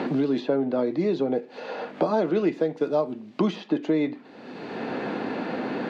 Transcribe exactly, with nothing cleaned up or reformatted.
really sound ideas on it. But I really think that that would boost the trade